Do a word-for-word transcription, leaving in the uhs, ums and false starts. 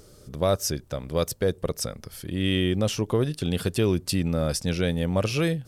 двадцать, там, двадцать пять процентов. И наш руководитель не хотел идти на снижение маржи,